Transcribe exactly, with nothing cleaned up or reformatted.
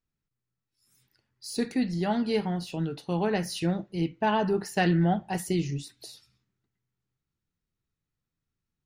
Ce que dit Enguerrand sur notre relation est paradoxalement assez juste.